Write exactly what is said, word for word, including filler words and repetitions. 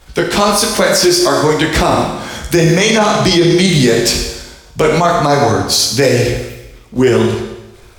The consequences are going to come. They may not be immediate, but mark my words, they will